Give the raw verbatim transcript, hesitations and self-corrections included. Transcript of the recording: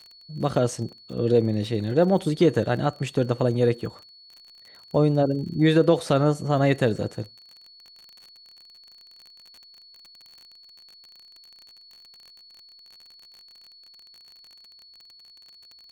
Bakarsın RAM'ine şeyine. RAM otuz iki yeter. Hani altmış dörde falan gerek yok. Oyunların yüzde doksanı sana yeter zaten.